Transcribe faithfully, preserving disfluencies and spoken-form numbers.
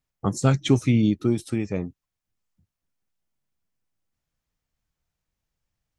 انصحك تشوفي توي ستوري تاني.